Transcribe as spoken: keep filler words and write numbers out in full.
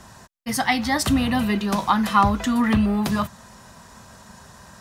Okay, so I just made a video on how to remove your